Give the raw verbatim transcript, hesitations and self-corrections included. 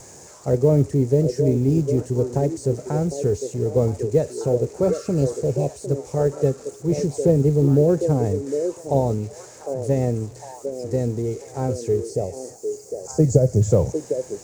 are going to eventually lead you to the types of answers you're going to get. So the question is perhaps the part that we should spend even more time on than, than the answer itself. Exactly so.